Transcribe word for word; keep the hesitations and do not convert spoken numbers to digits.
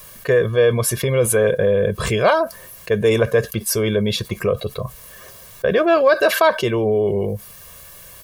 ומוסיפים לזה בחירה, כדי לתת פיצוי למי שתקלוט אותו. ואני אומר, what the fuck, כאילו...